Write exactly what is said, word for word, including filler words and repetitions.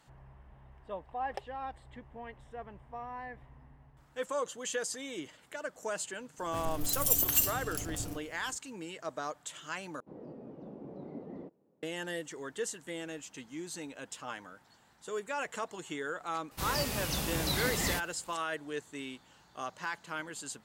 So five shots, two point seven five. Hey folks, Wish S E. Got a question from several subscribers recently asking me about timer. Advantage or disadvantage to using a timer. So we've got a couple here. Um, I have been very satisfied with the uh, pack timers as a